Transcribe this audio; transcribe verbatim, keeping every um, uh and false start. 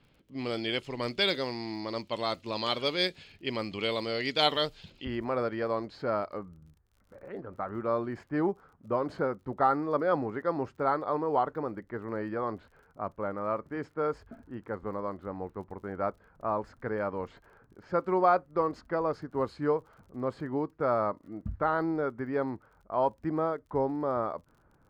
me n'aniré a Formentera, que me n'han parlat la mar de bé, i m'enduré la meva guitarra, i m'agradaria, doncs, eh, bé, intentar viure l'estiu, doncs, eh, tocant la meva música, mostrant el meu art, que m'han dit que és una illa, doncs, plena d'artistes i que es dona, doncs, molta oportunitat als creadors. S'ha trobat, doncs, que la situació no ha sigut eh, tan, diríem, òptima com eh,